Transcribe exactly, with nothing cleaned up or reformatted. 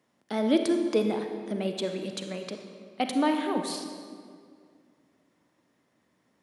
"A little dinner," the Major reiterated. "At my house."